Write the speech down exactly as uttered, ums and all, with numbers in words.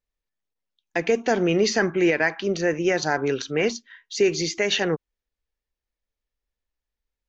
Aquest termini s'ampliarà quinze dies hàbils més si existeixen